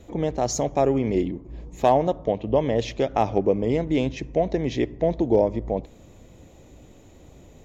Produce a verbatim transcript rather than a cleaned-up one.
Documentação para o e-mail fauna ponto domestica arroba meioambiente ponto m g ponto gov ponto br